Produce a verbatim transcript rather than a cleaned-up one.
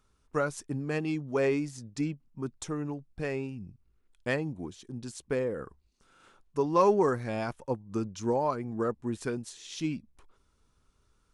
express in many ways deep maternal pain, anguish, and despair. The lower half of the drawing represents sheep,